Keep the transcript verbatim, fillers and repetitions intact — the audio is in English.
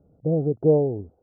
There it goes.